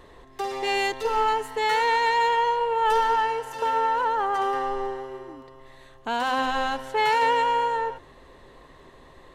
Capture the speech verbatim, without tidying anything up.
It was there I found a fair